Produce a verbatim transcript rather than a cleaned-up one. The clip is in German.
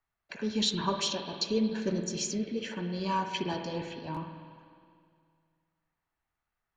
Die griechische Hauptstadt Athen befindet sich südlich von Nea Philadelphia.